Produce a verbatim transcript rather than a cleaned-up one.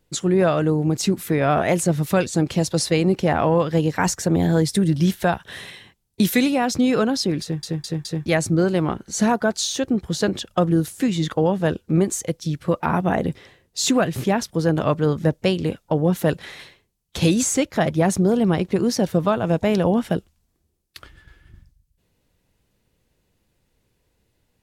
kontrollører og lokomotivfører, altså for folk som Kasper Svanekjær og Rikke Rask, som jeg havde i studiet lige før. Ifølge jeres nye undersøgelse, jeres medlemmer, så har godt sytten procent oplevet fysisk overfald, mens at de er på arbejde. syvoghalvfjerds procent har oplevet verbale overfald. Kan I sikre, at jeres medlemmer ikke bliver udsat for vold og verbale overfald?